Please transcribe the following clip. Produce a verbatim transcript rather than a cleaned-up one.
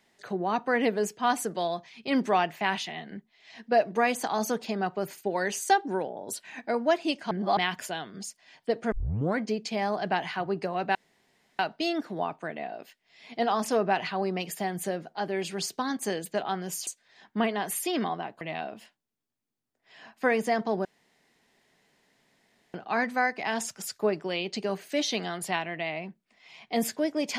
cooperative as possible in broad fashion. But Bryce also came up with four sub-rules, or what he called maxims, that provide more detail about how we go about being cooperative, and also about how we make sense of others' responses that on this might not seem all that cooperative. For example, when Aardvark asks Squiggly to go fishing on Saturday, and Squiggly tells